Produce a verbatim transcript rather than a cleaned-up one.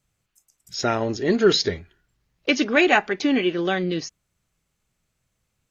Sounds interesting. It's a great opportunity to learn new